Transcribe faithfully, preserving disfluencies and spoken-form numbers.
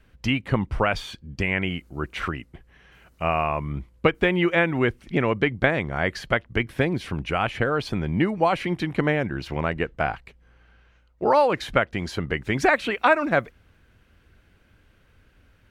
decompress Danny retreat. Um, but then you end with, you know, a big bang. I expect big things from Josh Harris and the new Washington Commanders when I get back. We're all expecting some big things. Actually, I don't have